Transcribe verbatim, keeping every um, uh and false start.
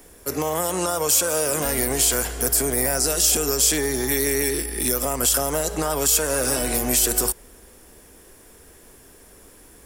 مهم نباشه مگه میشه بتونی ازش جداشی یا غمش غمت نباشه مگه میشه تو